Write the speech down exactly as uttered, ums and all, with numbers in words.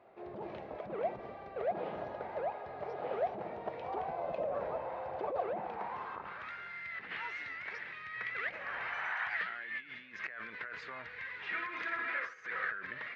Alright, G G's Captain Pretzel. Sick Kirby.